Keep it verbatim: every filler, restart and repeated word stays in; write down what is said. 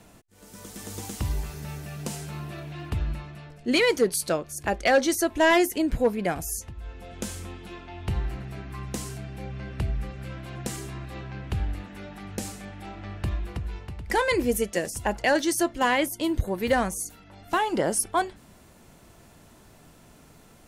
Limited stocks at L G Supplies in Providence. Come and visit us at L G Supplies in Providence. Find us on